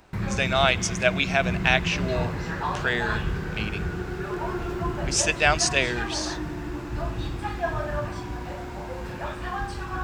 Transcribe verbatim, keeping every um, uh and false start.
Wednesday nights is that we have an actual prayer meeting. We sit downstairs.